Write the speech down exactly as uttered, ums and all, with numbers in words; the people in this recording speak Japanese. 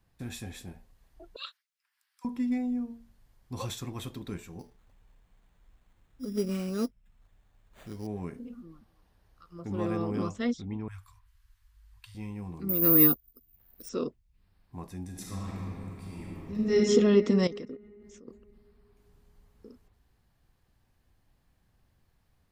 してないしてないしてない。ごきげんようの発祥の場所ってことでしょ？ごきげんよう。すごい。あ、まあ、生それは、まれの親、まあ、最初、生みの親か。ごきげんようの生みの親。海の親。そう。まあ全然伝わんないけどね、ごきげんようが。全然知られてないけど。そう。